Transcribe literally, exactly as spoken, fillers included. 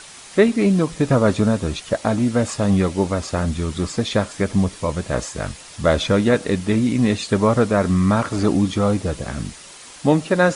وی به این نکته توجه نداشت که علی و سانیاگو و سن جوزو سه شخصیت متفاوت هستند و شاید عده‌ای این اشتباه را در مغز او جای داده‌اند. ممکن است